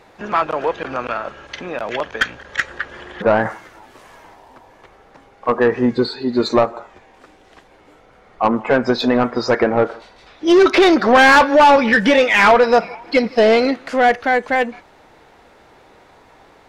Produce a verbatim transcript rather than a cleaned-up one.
This man don't whoop him on that. Give me that whooping. Guy. Okay, he just he just left. I'm transitioning onto second hook. You can grab while you're getting out of the fucking thing. Cred, cred, cred.